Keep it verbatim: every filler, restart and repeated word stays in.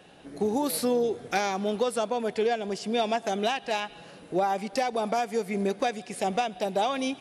kuhusu uh, mwongozo ambao umetolewa na Mheshimiwa Martha Mlata wa vitabu ambavyo vimekuwa vikisambaa mtandaoni.